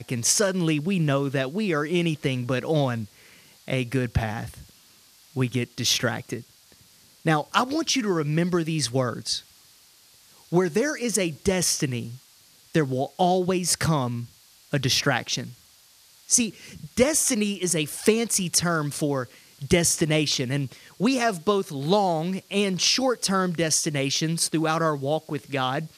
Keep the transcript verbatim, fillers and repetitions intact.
and suddenly we know that we are anything but on a good path. We get distracted. Now, I want you to remember these words. Where there is a destiny, there will always come a distraction. See, destiny is a fancy term for destination, and we have both long and short-term destinations throughout our walk with God.